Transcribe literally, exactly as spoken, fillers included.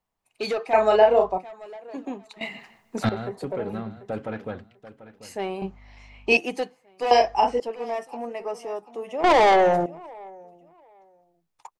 Y yo que amo la ropa. Ah, súper, no, tal para cual, tal para cual. Sí. ¿Y, y tú, tú has hecho alguna vez como un negocio tuyo o...?